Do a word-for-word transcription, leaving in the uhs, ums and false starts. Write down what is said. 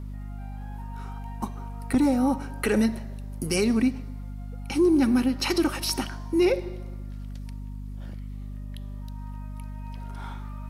어, 그래요. 그러면 내일 우리 햇님 양말을 찾으러 갑시다. 네?